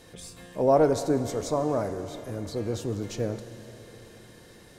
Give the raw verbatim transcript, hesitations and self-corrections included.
A lot of the students are songwriters, and so this was a chance